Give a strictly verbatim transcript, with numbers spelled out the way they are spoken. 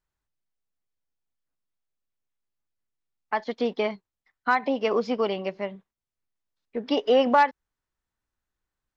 अच्छा ठीक है। हाँ ठीक है, उसी को लेंगे फिर। क्योंकि एक बार